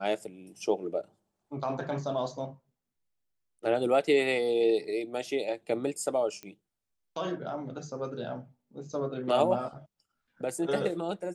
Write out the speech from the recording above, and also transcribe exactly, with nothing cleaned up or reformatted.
معايا في الشغل بقى. انت عندك كام سنة اصلا؟ انا دلوقتي ماشي، كملت سبعة وعشرين. طيب يا عم لسه بدري، يا عم لسه بدري ما هو ما بس انت ما هو انت